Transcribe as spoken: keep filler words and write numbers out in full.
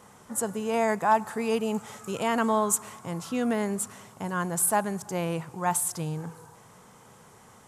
of the air, God creating the animals and humans, and on the seventh day resting.